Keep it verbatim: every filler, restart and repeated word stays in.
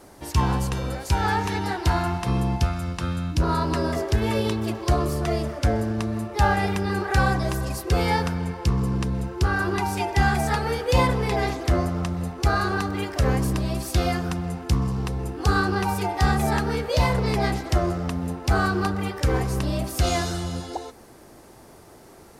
Сказку розкаже нам мама, розкриє теплом своих рук, дарит нам радость и смех. Мама всегда самый верный наш друг, мама прекраснее всех. Мама всегда самый верный наш друг, мама прекраснее всех.